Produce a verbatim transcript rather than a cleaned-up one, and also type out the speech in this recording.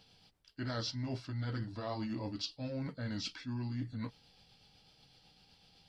It has no phonetic value of its own and is purely an